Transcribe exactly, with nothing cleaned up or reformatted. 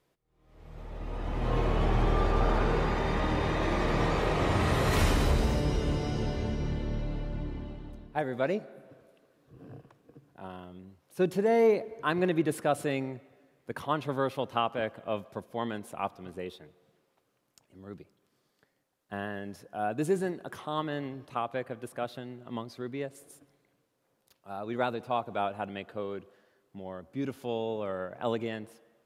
Hi, everybody. Um, so today, I'm going to be discussing the controversial topic of performance optimization in Ruby. And uh, this isn't a common topic of discussion amongst Rubyists. Uh, we'd rather talk about how to make code more beautiful or elegant